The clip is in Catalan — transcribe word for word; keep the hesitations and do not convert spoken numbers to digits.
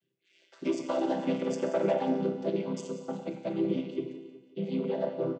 Disposa de filtres que permeten d'obtenir un so perfectament líquid i viure de plom.